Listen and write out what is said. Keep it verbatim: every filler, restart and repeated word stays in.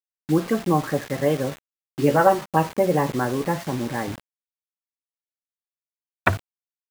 muchos monjes guerreros llevaban parte de la armadura samurái.